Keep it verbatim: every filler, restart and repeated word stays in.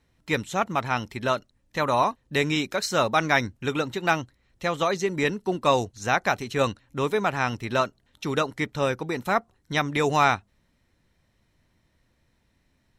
kiểm soát mặt hàng thịt lợn. Theo đó, đề nghị các sở ban ngành, lực lượng chức năng theo dõi diễn biến cung cầu, giá cả thị trường đối với mặt hàng thịt lợn, chủ động kịp thời có biện pháp nhằm điều hòa.